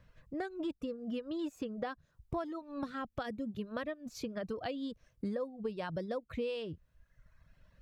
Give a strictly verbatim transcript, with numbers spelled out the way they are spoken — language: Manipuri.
ꯅꯪꯒꯤ ꯇꯤꯝꯒꯤ ꯃꯤꯁꯤꯡꯗ ꯄꯣꯠꯂꯨꯝ ꯍꯥꯞꯄ ꯑꯗꯨꯒꯤ ꯃꯔꯝꯁꯤꯡ ꯑꯗꯨ ꯑꯩ ꯂꯧꯕ ꯌꯥꯕ ꯂꯧꯈ꯭ꯔꯦ꯫